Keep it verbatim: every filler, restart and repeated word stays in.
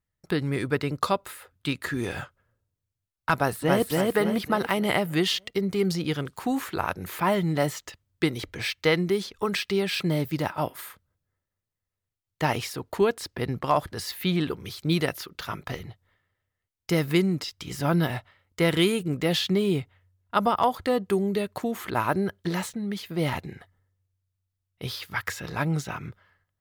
mir über den Kopf, die Kühe. Aber selbst, selbst wenn mich mal eine erwischt, indem sie ihren Kuhfladen fallen lässt, bin ich beständig und stehe schnell wieder auf. Da ich so kurz bin, braucht es viel, um mich niederzutrampeln. Der Wind, die Sonne, der Regen, der Schnee, aber auch der Dung der Kuhfladen lassen mich werden. Ich wachse langsam,